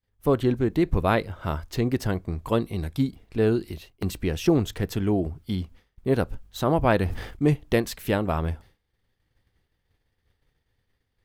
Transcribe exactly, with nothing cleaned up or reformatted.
For at hjælpe det på vej har Tænketanken Grøn Energi lavet et inspirationskatalog i netop samarbejde med Dansk Fjernvarme.